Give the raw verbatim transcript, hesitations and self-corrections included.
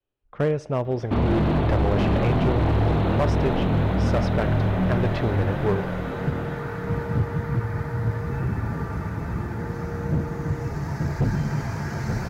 Craus novels include Demolition Angel, Hostage, Suspect, and The Two-Minute Rule.